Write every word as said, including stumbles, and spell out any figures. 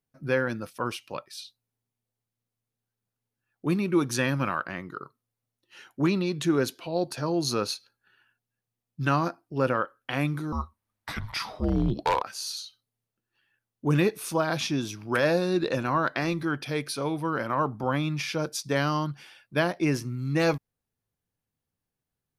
there in the first place. We need to examine our anger. We need to, as Paul tells us, not let our anger control us. When it flashes red and our anger takes over and our brain shuts down, that is never